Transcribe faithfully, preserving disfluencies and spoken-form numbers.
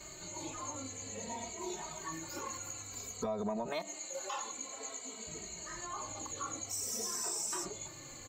Rồi các bạn bấm nét.